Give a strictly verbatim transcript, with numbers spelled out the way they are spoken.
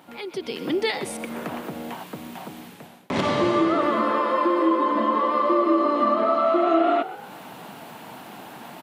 Entertainment Desk.